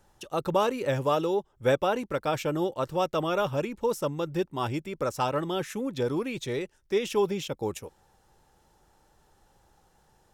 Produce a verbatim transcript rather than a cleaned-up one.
અખબારી અહેવાલો, વેપારી પ્રકાશનો અથવા તમારા હરીફો સંબંધિત માહિતી પ્રસારણમાં શું જરૂરી છે તે શોધી શકો છો.